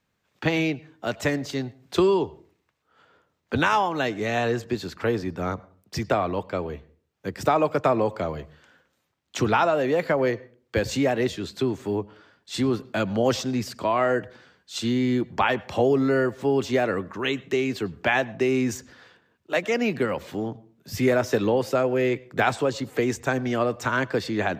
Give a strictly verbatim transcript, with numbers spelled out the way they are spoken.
paying attention to. But now I'm like, yeah, this bitch is crazy, dog. Sí estaba loca, güey. El que estaba loca, estaba loca, güey. Chulada de vieja, güey. But she had issues too, fool. She was emotionally scarred. She bipolar, fool. She had her great days, her bad days. Like any girl, fool. Si era celosa, güey. That's why she FaceTimed me all the time, because she had